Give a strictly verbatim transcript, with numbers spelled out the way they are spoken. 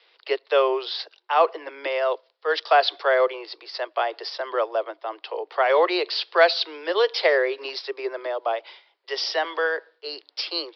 get those out in the mail. First class and priority needs to be sent by December eleventh, I'm told. Priority Express Military needs to be in the mail by December eighteenth.